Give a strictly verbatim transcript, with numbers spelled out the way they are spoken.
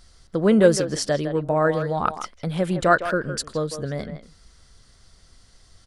The windows of the study were barred and locked, and heavy dark curtains closed them in.